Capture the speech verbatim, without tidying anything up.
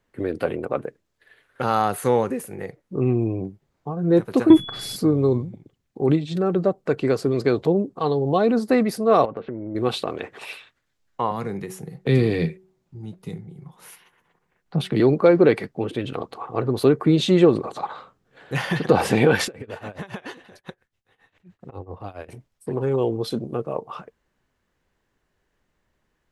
キュメンタリーの中で。ああ、そうですね。うん。あれ、ネッやっぱじゃあ、トフリックスのオリジナルだった気がするんですけど、トン、あの、マイルズ・デイビスのは私見ましたね。ああ、あるんですね。ええ。見てみます。確かよんかいぐらい結婚してんじゃなかったかな。あれでもそれクインシー・ジョーンズだったかな。ちょっと忘れましたけど、はい。あの、はい。その辺は面白い。なんか、はい。